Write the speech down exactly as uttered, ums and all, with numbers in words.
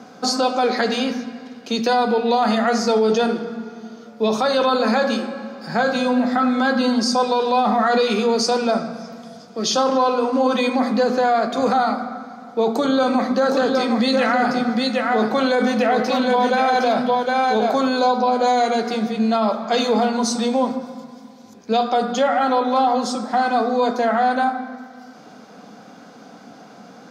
أصدق الحديث كتاب الله عز وجل، وخير الهدي هدي محمد صلى الله عليه وسلم، وشر الأمور محدثاتها، وكل محدثة بدعة وكل بدعة ضلالة وكل ضلالة في النار. أيها المسلمون، لقد جعل الله سبحانه وتعالى